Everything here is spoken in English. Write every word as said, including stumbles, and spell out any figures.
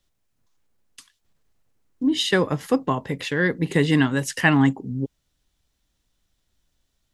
Let me show a football picture because you know that's kind of like